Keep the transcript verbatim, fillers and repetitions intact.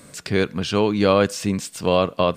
Jetzt hört man schon, ja, jetzt sind es zwar an